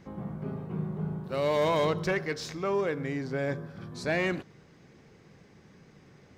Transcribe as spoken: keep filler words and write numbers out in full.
So take it slow and easy. Same